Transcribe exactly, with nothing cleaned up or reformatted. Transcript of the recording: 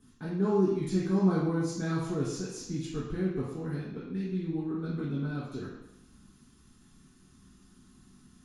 I know that you take all my words now for a set speech prepared beforehand, but maybe you will remember them after.